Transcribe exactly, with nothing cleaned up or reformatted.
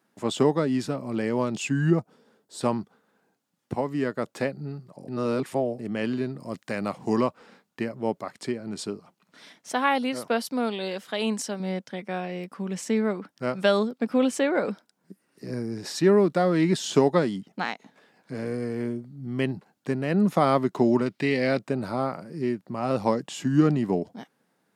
får sukker i sig og laver en syre, som påvirker tanden og noget får emaljen og danner huller der, hvor bakterierne sidder. Så har jeg lige et ja. spørgsmål fra en, som uh, drikker uh, Cola Zero. Ja. Hvad med Cola Zero? Uh, Zero, der er jo ikke sukker i. Nej. Uh, men den anden fare ved cola, det er, at den har et meget højt syreniveau. Ja.